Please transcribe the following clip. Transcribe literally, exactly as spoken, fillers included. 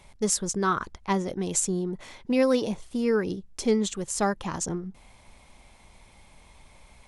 This was not, as it may seem, merely a theory tinged with sarcasm.